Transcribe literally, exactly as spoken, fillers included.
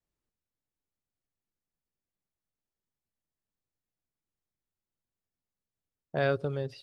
É, eu também assisti.